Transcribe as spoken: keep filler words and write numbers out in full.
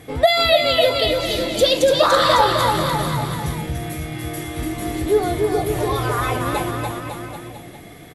Maybe you can change your mind.